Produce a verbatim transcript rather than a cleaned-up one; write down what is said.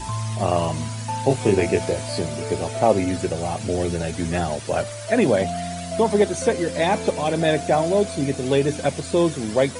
Um, hopefully they get that soon, because I'll probably use it a lot more than I do now. But anyway, don't forget to set your app to automatic download so you get the latest episodes right